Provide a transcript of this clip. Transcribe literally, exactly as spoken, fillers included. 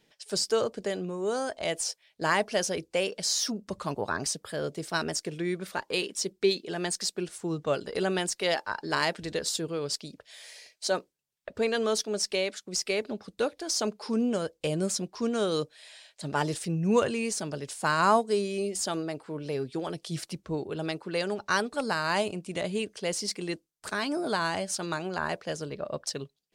Forstået på den måde, at legepladser i dag er super konkurrencepræget. Det er fra, at man skal løbe fra A til B, eller man skal spille fodbold, eller man skal lege på det der sørøverskib. Så på en eller anden måde skulle, man skabe, skulle vi skabe nogle produkter, som kunne noget andet, som kunne noget, som var lidt finurlige, som var lidt farverige, som man kunne lave jorden og giftig på, eller man kunne lave nogle andre lege, end de der helt klassiske, lidt drengede lege, som mange legepladser ligger op til.